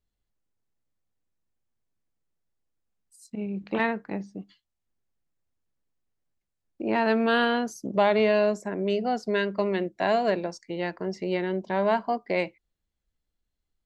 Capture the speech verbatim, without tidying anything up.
Sí, claro que sí. Y además, varios amigos me han comentado de los que ya consiguieron trabajo que